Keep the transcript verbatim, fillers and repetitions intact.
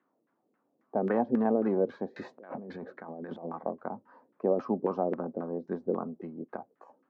També assenyala diverses cisternes excavades a la roca que va suposar datades des de l'antiguitat.